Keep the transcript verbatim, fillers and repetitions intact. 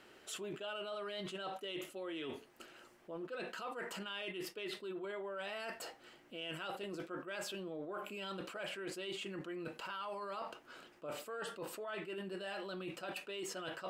So we've got another engine update for you. What I'm going to cover tonight is basically where we're at and how things are progressing. We're working on the pressurization and bring the power up. But first, before I get into that, let me touch base on a couple